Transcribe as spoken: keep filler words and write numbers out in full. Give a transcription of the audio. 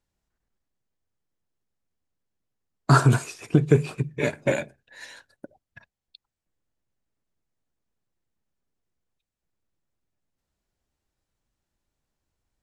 Ah, la bicicleta.